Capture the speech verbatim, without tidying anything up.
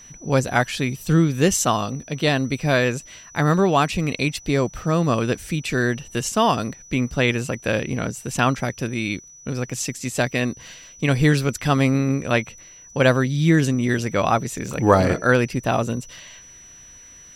was actually through this song, again, because I remember watching an H B O promo that featured this song being played as like the, you know, as the soundtrack to the, it was like a sixty second, you know, here's what's coming, like whatever, years and years ago. Obviously, it was like right. early two thousands.